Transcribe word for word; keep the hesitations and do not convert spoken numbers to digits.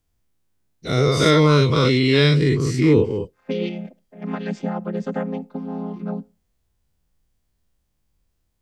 Ah, sí. Sí, demasiado, por eso también como me gusta.